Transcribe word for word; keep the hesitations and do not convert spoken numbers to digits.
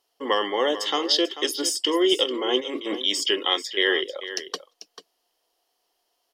Marmora Township is the story of mining in eastern Ontario.